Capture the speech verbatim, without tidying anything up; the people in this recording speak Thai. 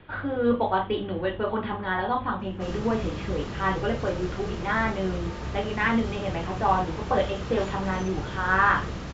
คือปกติหนูเป็นคนทำงานแล้วต้องฟังเพลงไปด้วยเฉยๆค่ะหนูก็เลยเปิด ยูทูบ อีกหน้านึงแล้วอีกหน้านึงเนี่ยเห็นไหมคะจอหนูก็เปิด Excel ทำงานอยู่ค่ะ